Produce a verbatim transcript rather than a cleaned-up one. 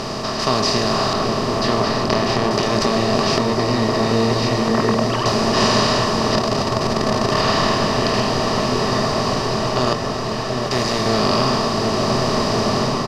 放弃了就改学别的专业，学一个英语专业去呃，我对这个